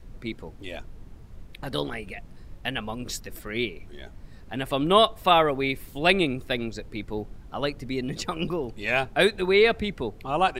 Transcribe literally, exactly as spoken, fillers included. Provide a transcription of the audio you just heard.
people. Yeah. I don't like get in amongst the fray. Yeah. And if I'm not far away flinging things at people, I like to be in the jungle. Yeah. Out the way of people. I like the